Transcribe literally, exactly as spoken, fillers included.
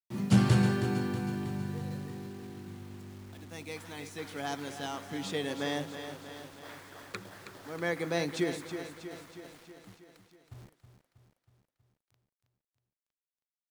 Thank X ninety-six for having us out. Appreciate it, man. We're American Bang. Cheers. Cheers. Cheers. Cheers.